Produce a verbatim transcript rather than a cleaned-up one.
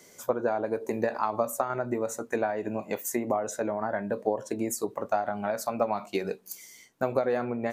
Transfer ജാലകത്തിന്റെ അവസാന ദിവസത്തിലായിരുന്നു F C Barcelona രണ്ട് Portuguese super താരങ്ങളെ സ്വന്തമാക്കിയത്. നമുക്കറിയാം, മുന്നേ